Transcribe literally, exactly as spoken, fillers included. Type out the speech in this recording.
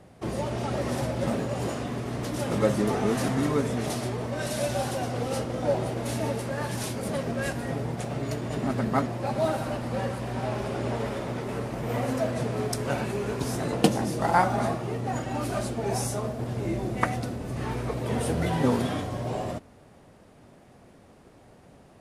Mantap. Apa? Sebidon.